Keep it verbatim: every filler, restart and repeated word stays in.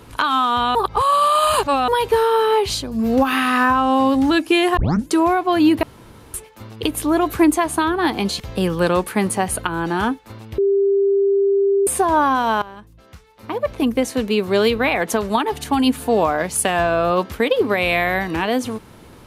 Aww. Oh my gosh. Wow. Look at how adorable you guys. It's little Princess Anna and she, a little Princess Anna. I would think this would be really rare. It's a one of twenty-four, so pretty rare. Not as